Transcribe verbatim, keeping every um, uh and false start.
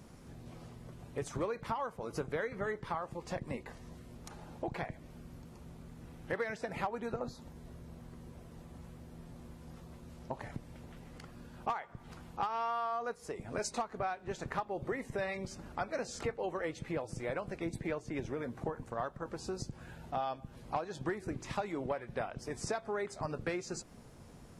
It's really powerful. It's a very, very powerful technique. Okay. Everybody understand how we do those? Okay. All right. Uh, let's see. Let's talk about just a couple brief things. I'm going to skip over H P L C. I don't think H P L C is really important for our purposes. Um, I'll just briefly tell you what it does. It separates on the basis